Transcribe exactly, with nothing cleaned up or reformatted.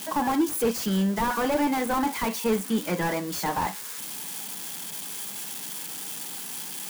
کمونیست چین در قالب نظام تک حزبی اداره می شود.